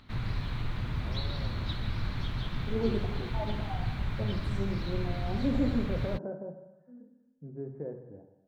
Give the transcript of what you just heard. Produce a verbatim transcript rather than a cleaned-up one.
如果你打开的话，跟你自己里面呢？嗯，这确实。